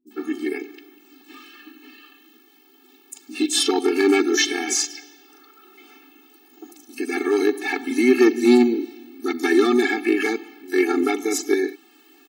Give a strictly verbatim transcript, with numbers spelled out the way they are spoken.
ببینید هیچ سابقه نداشته است که در راه تبلیغ دین و بیان حقیقت پیغمبر دست